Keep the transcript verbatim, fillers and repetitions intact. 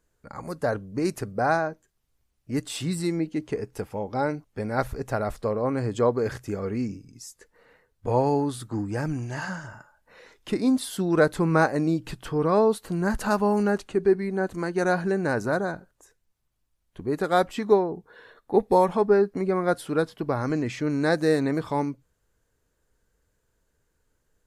اما در بیت بعد یه چیزی میگه که اتفاقاً به نفع طرفداران حجاب اختیاری است. باز گویم نه، که این صورت و معنی که تو راست نتواند که ببیند مگر اهل نظرت. تو بیت قبل چی گفت؟ گفت بارها بهت میگم انقدر صورت تو به همه نشون نده، نمیخوام